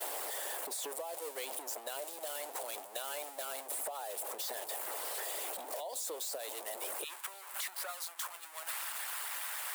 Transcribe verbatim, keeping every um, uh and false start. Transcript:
The survival rate is ninety-nine point nine nine five percent. He also cited an April two thousand twenty-one